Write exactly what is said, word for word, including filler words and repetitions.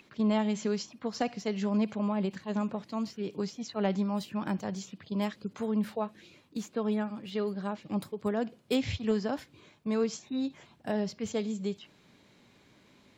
interdisciplinaire et c'est aussi pour ça que cette journée, pour moi, elle est très importante. C'est aussi sur la dimension interdisciplinaire que, pour une fois, historiens, géographes, anthropologues et philosophes, mais aussi euh, spécialistes d'études